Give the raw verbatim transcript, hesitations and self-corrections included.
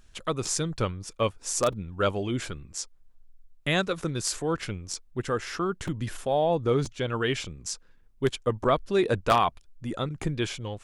which are the symptoms of sudden revolutions, and of the misfortunes which are sure to befall those generations which abruptly adopt the unconditional